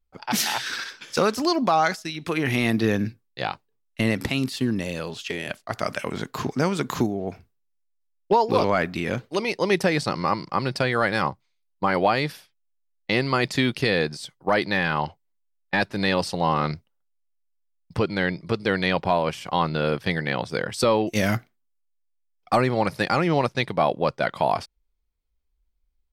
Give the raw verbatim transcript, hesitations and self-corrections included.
So it's a little box that you put your hand in. Yeah. And it paints your nails, Jeff. I thought that was a cool, that was a cool well, little look, idea. Let me, let me tell you something. I'm, I'm going to tell you right now. My wife and my two kids right now at the nail salon putting their, putting their nail polish on the fingernails there. So yeah, I don't even want to think, I don't even want to think about what that costs.